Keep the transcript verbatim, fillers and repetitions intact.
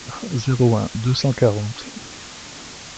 zéro un deux cent quarante.